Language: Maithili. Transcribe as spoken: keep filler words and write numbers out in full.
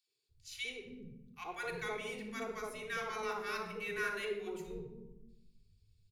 छी, अपन कमीज पर पसीना वाला हाथ एना नहीं पोछू।